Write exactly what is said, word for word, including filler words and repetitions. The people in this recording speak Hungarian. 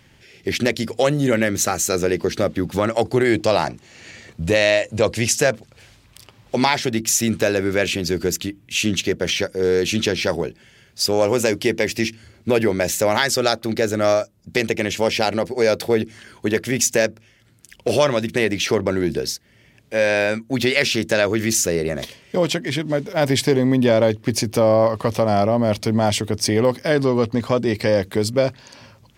és nekik annyira nem száz százalékos napjuk van, akkor ő talán. De, de a Quickstep a második szinten levő versenyzőkhöz ki, sincs képes, se, ö, sincsen sehol. Szóval hozzájuk képest is nagyon messze van. Hányszor láttunk ezen a pénteken és vasárnap olyat, hogy, hogy a Quickstep a harmadik, negyedik sorban üldöz. Úgyhogy esélytelen, hogy visszaérjenek. Jó, csak és itt majd át is térünk mindjárt egy picit a Katalánra, mert hogy mások a célok. Egy dolgot még hadd ékeljek közbe.